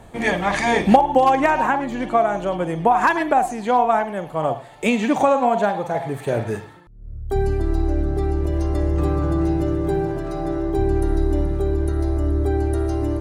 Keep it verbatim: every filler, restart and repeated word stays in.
ما باید همینجوری کار انجام بدیم با همین بسیجا و همین امکانات. اینجوری خدا به ما جنگ رو تکلیف کرده.